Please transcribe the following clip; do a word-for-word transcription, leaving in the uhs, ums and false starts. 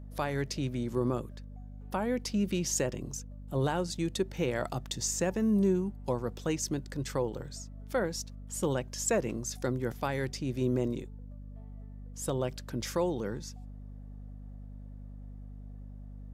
Fire T V Remote. Fire T V Settings allows you to pair up to seven new or replacement controllers. First, select Settings from your Fire T V menu. Select Controllers,